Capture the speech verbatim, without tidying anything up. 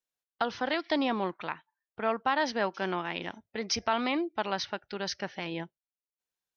El ferrer ho tenia molt clar, però el pare es veu que no gaire, principalment per les factures que feia.